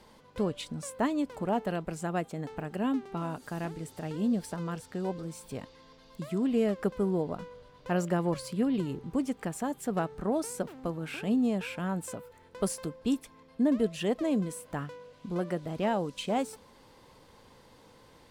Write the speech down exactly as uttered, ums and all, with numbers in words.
точно станет куратор образовательных программ по кораблестроению в Самарской области Юлия Копылова. Разговор с Юлией будет касаться вопросов повышения шансов поступить на бюджетные места благодаря участию